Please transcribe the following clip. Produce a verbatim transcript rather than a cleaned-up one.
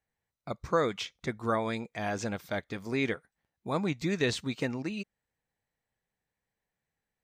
approach to growing as an effective leader. When we do this, we can lead